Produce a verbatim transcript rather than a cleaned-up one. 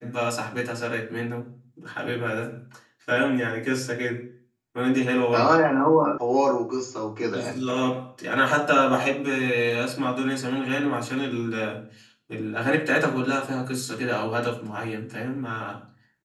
بقى صاحبتها سرقت منه حبيبها ده، فاهم يعني قصة كده. الأغنية دي حلوة اه برضه. يعني هو حوار وقصة وكده يعني. بالظبط، يعني أنا حتى بحب أسمع دنيا سمير غانم عشان ال- الأغاني بتاعتها كلها فيها قصة كده أو هدف معين، فاهم؟